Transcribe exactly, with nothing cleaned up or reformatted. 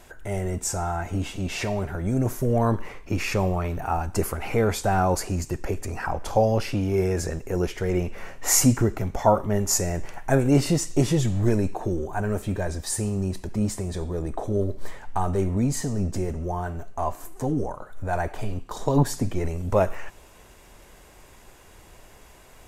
And it's uh, he, he's showing her uniform. He's showing uh, different hairstyles. He's depicting how tall she is and illustrating secret compartments. And I mean, it's just it's just really cool. I don't know if you guys have seen these, but these things are really cool. Uh, they recently did one of Thor that I came close to getting, but